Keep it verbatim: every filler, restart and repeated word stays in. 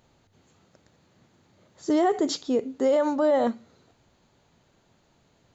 святочки дмб